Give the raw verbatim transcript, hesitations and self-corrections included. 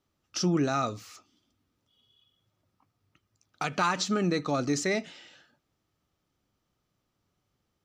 true love. Attachment they call. They say